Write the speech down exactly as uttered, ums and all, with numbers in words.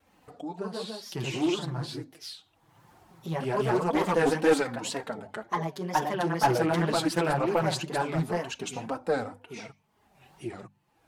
αρκούδας και ζούσαν μαζί της. Η αρκούδα ποτέ δεν τους έκανε κακό, αλλά εκείνες ήθελαν να πάνε στην καλύβα τους και στον πατέρα τους.